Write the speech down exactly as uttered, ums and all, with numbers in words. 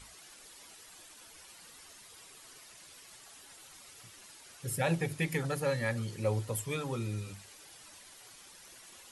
بس هل تفتكر مثلا يعني لو التصوير وال...